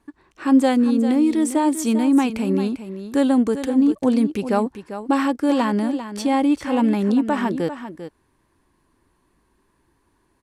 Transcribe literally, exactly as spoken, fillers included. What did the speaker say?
हानजानि नैरोजा जिनै मायथाइनि गोलोम बोथोरनि अलिम्पिकआव बाहागो लानो थियारि खालामनायनि बाहागो।